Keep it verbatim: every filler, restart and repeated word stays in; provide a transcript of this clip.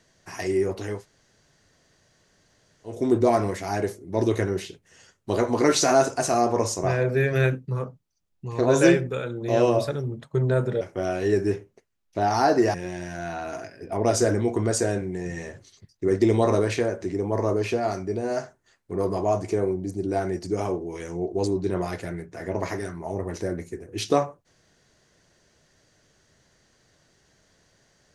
حقيقي وطهي. ممكن بيدعوا انا مش عارف برضه، كان مش ما غ- ما جربتش اسال اسال عليها بره ما الصراحه. دي ما ما ما هو فاهم ده العيب قصدي؟ بقى، ان هي اه. مثلا تكون نادرة. فهي دي. فعادي يعني، آه، الامر سهل. ممكن مثلا آه، تبقى تجي لي مره يا باشا، تجي لي مره يا باشا عندنا، ونقعد مع بعض كده، وباذن الله يعني تدوها و- واظبط الدنيا معاك، يعني انت اجرب حاجه عمرك ما عملتها قبل كده. قشطه.